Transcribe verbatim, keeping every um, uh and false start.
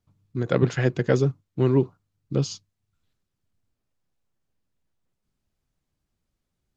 نتقابل في حتة كذا ونروح. بس